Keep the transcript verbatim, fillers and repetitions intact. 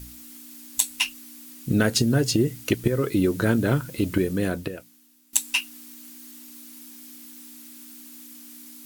Nachi Nachi kipero e Uganda e dwe me adek.